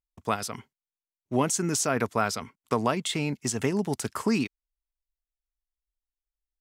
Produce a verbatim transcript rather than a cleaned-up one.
cytoplasm. Once in the cytoplasm, the light chain is available to cleave